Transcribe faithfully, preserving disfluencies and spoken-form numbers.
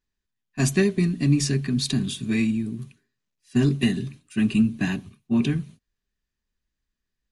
Has there been any circumstance where you fell ill drinking bad water?